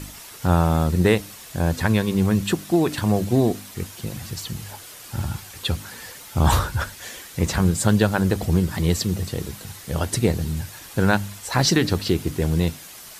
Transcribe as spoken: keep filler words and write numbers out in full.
아, 근데 어, 장영희님은 축구 잠오구 이렇게 하셨습니다. 아, 그렇죠. 어, 참 선정하는데 고민 많이 했습니다. 저희들도 어떻게 해야 되느냐. 그러나 사실을 적시했기 때문에